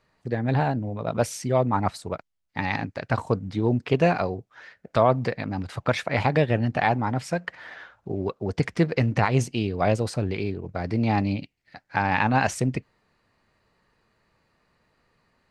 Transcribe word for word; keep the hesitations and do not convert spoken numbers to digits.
يعملها انه بقى بس يقعد مع نفسه بقى. يعني انت تاخد يوم كده او تقعد ما بتفكرش في اي حاجه غير ان انت قاعد مع نفسك، و... وتكتب انت عايز ايه وعايز اوصل لايه. وبعدين يعني آه، انا قسمت